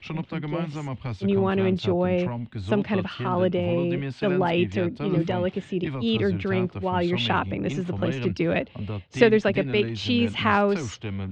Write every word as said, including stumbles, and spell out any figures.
and you want to enjoy some kind of holiday delight or, you know, delicacy to eat or drink while you're shopping, this is the place to do it. So there's like a big cheese house